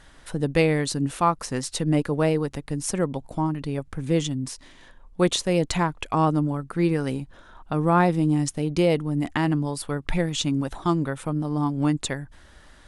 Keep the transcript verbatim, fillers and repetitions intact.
for the bears and foxes to make away with a considerable quantity of provisions, which they attacked all the more greedily, arriving as they did when the animals were perishing with hunger from the long winter.